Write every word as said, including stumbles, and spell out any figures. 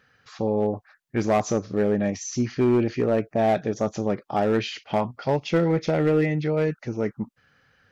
full. There's lots of really nice seafood if you like that. There's lots of like Irish pub culture, which I really enjoyed because like